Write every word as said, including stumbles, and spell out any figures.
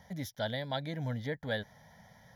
दिसतालें मागीर म्हणजे ट्वॅल्थ